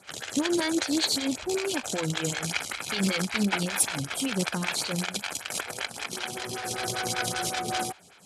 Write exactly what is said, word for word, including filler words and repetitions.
如能及时扑灭火源，并能避免惨剧的发生。